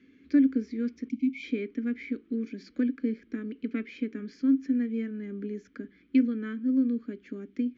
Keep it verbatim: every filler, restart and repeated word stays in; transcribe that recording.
Столько звезд, это вообще, это вообще ужас, сколько их там, и вообще там солнце, наверное, близко, и луна, на луну хочу, а ты?